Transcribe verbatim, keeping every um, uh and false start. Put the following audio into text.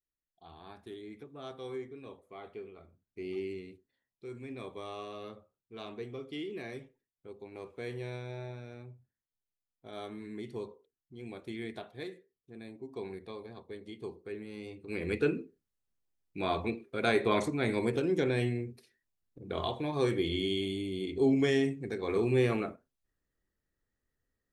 À thì cấp ba tôi có nộp vài trường lần thì tôi mới nộp ờ, làm bên báo chí này, rồi còn nộp bên ờ, ờ, mỹ thuật, nhưng mà thi rồi tập hết, cho nên cuối cùng thì tôi phải học bên kỹ thuật, bên công nghệ máy tính, mà cũng ở đây toàn suốt ngày ngồi máy tính cho nên đầu óc nó hơi bị u mê, người ta gọi là u mê không nè.